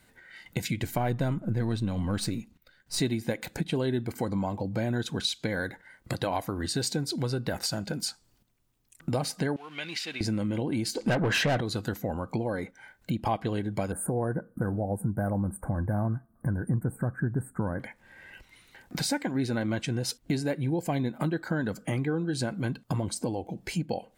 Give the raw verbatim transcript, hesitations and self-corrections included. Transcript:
If you defied them, there was no mercy. Cities that capitulated before the Mongol banners were spared, but to offer resistance was a death sentence. Thus, there were many cities in the Middle East that were shadows of their former glory, depopulated by the sword, their walls and battlements torn down, and their infrastructure destroyed. The second reason I mention this is that you will find an undercurrent of anger and resentment amongst the local people.